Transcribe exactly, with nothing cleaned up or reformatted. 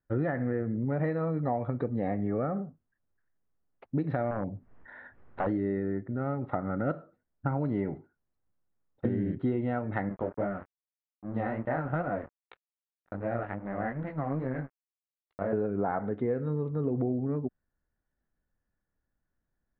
Thử ăn thì mới thấy nó ngon hơn cơm nhà nhiều lắm. Biết sao không? Tại vì nó phần là nó ít, nó không có nhiều, thì Ừ. chia nhau thằng cục à, nhà ăn cá là hết rồi, thành ra là thằng nào ăn thấy ngon vậy đó. Tại làm này kia nó nó lu bu nó cũng